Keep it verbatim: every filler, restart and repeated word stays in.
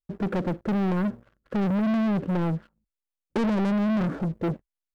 كتبت لنا for many with love إلى لمن أحبه.